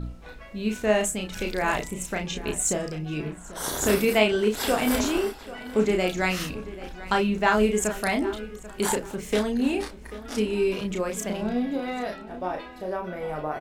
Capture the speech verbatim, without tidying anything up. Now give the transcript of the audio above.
You first need to figure out if this friendship is serving you. So do they lift your energy or do they drain you? Are you valued as a friend? Is it fulfilling you? Do you enjoy spending?